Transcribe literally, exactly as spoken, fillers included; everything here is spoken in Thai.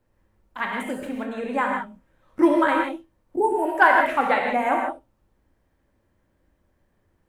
อ่านหนังสือพิมพ์วันนี้หรือยังรู้ไหมว่าวุ้นกลายเป็นข่าวใหญ่ไปแล้ว